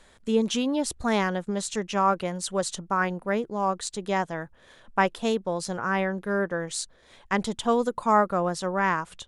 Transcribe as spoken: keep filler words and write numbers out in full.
The ingenious plan of Mister Joggins was to bind great logs together by cables and iron girders, and to tow the cargo as a raft.